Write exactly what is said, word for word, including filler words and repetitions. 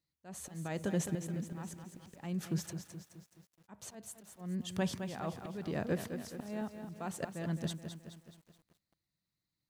das ein weiteres Level maßgeblich beeinflusst hat. Abseits davon sprechen wir auch über die Eröffnungsfeier und was er während der Spiele